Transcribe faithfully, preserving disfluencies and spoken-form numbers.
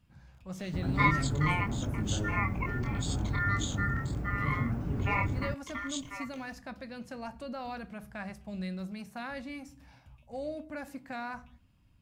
Ou seja, ele não... E daí você não precisa mais ficar pegando o celular toda hora para ficar respondendo as mensagens ou para ficar